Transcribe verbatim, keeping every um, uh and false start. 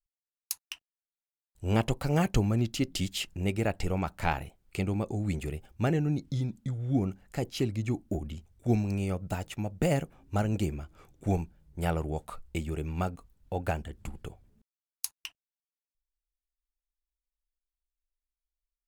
Ng'ato ka ng'ato manitie tich nigi ratiro makare kendo ma owinjore maneno ni in iwuon kaachiel gi jo odi kuom ng'iyo dhach maber mar ngima kuom nyalruok e yore mag oganda duto.